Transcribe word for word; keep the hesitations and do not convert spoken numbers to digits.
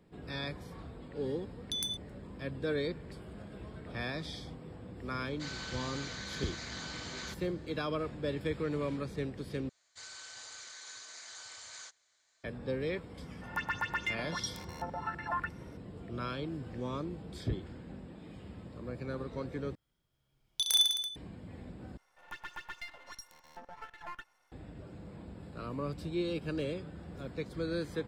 xo at the rate hash nine one three same এটা আবার verify করে নেব আমরা same to same at the rate hash nine one three আমরা এখানে আবার কন্টিনিউ আর আমরা হচ্ছে কি এখানে টেক্সট মেসেজ সেট